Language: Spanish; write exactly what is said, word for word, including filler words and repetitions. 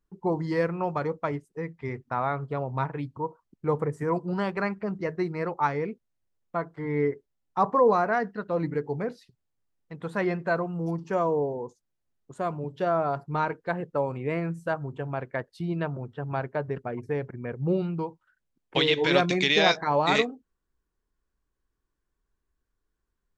gobiernos, varios países que estaban, digamos, más ricos, le ofrecieron una gran cantidad de dinero a él para que aprobara el Tratado de Libre Comercio. Entonces ahí entraron muchos, o sea, muchas marcas estadounidenses, muchas marcas chinas, muchas marcas de países de primer mundo, que Oye, pero te obviamente quería, eh, acabaron.